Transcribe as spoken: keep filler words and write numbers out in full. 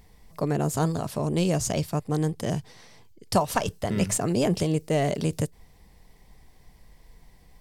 Och medan andra får nya sig för att man inte tar fighten. Mm. Liksom. Egentligen lite, lite